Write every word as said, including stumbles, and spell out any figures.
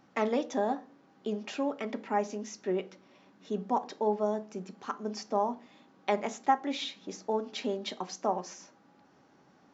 And later, in true enterprising spirit, he bought over the department store and established his own chain of stores.